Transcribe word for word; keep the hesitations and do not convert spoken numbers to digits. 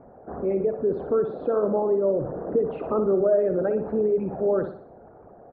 and get this first ceremonial pitch underway in the nineteen eighty-four